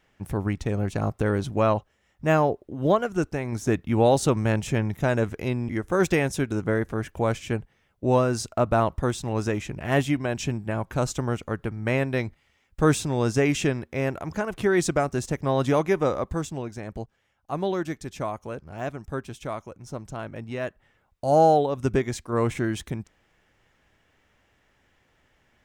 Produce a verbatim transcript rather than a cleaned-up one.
for retailers out there as well. Now, one of the things that you also mentioned kind of in your first answer to the very first question was about personalization. As you mentioned, now customers are demanding personalization, and I'm kind of curious about this technology. I'll give a, a personal example. I'm allergic to chocolate. I haven't purchased chocolate in some time, and yet all of the biggest grocers can